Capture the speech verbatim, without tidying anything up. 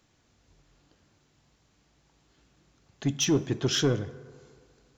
ты че петушара